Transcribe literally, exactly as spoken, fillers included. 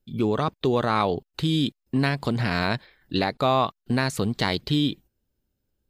อยู่รอบตัวเราที่น่าค้นหาและก็น่าสนใจที่